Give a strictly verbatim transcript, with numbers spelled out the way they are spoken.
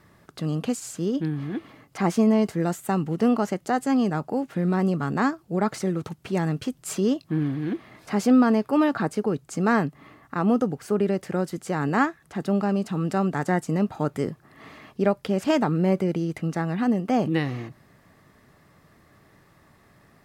중인 캐시. 음. 자신을 둘러싼 모든 것에 짜증이 나고 불만이 많아 오락실로 도피하는 피치. 음. 자신만의 꿈을 가지고 있지만 아무도 목소리를 들어주지 않아 자존감이 점점 낮아지는 버드. 이렇게 세 남매들이 등장을 하는데 네.